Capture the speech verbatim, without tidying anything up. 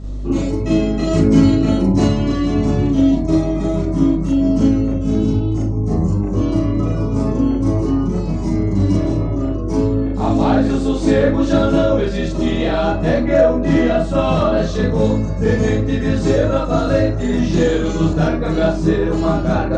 A paz e o sossego já não existia, até que um dia a sola chegou. Tenente Bezerra, valente ligeiro, nos dá cangaceiro, uma carga